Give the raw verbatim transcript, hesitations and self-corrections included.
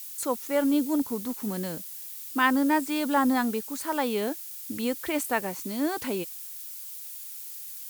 सफ्टवेयारनि गुनखौ दुखु मोनो, मानोना जेब्लानो आं बेखौ सालायो, बेयो क्रेश जागासिनो थायो।